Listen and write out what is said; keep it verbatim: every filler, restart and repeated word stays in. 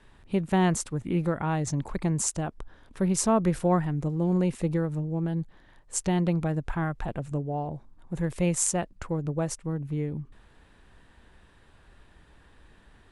He advanced with eager eyes and quickened step, for he saw before him the lonely figure of a woman standing by the parapet of the wall, with her face set toward the westward view.